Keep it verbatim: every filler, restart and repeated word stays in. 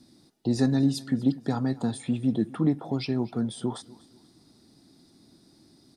Les analyses publiques permettent un suivi de tous les projets open source.